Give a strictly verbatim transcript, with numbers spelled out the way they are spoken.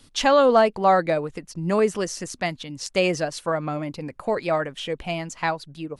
Cello-like Largo with its noiseless suspension stays us for a moment in the courtyard of Chopin's House Beautiful.